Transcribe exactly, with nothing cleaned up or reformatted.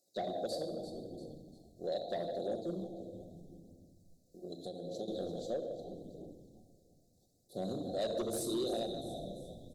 قطاع البصر وقطاع الطماطم وطبعا شرطة ونشاط. فاهم؟ بقد بس ايه